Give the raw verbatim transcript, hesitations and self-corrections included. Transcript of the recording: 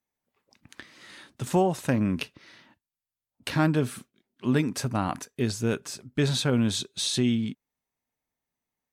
The fourth thing, kind of linked to that, is that business owners see